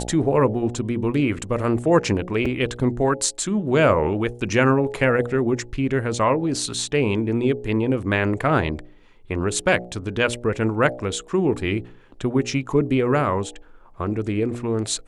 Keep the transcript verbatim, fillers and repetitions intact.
too horrible to be believed, but unfortunately it comports too well with the general character which Peter has always sustained in the opinion of mankind, in respect to the desperate and reckless cruelty to which he could be aroused under the influence